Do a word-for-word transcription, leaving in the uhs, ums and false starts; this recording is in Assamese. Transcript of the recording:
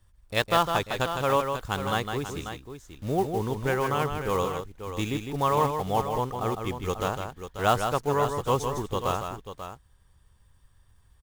এটা সাক্ষাৎকাৰত খান্নাই কৈছিল, মোৰ অনুপ্ৰেৰণাৰ ভিতৰত দিলীপ কুমাৰৰ সমৰ্পণ আৰু তীব্ৰতা, ৰাজ কাপুৰৰ স্বতঃস্ফূৰ্ততা